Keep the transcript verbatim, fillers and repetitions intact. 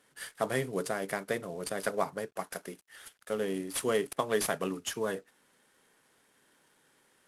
ทำให้หัวใจการเต้นของหัวใจจังหวะไม่ปกติ ก็เลยช่วยต้องเลยใส่บอลลูนช่วย